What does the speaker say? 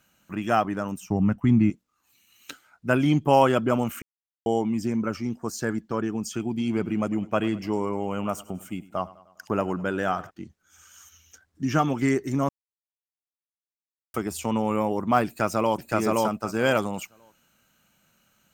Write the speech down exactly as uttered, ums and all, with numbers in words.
ricapitano, insomma, e quindi da lì in poi abbiamo infilato, mi sembra, cinque o sei vittorie consecutive prima di un pareggio e una sconfitta, quella col Belle Arti. Diciamo che i nostri, che sono ormai il Casalotti e il Santa Severa, sono